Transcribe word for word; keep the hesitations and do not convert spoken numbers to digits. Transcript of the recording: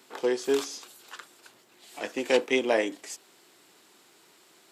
places. I think I paid like